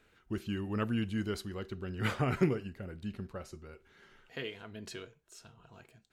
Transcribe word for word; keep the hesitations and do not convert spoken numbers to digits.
with you. Whenever you do this, we like to bring you on and let you kind of decompress a bit. Hey, I'm into it, so I like it.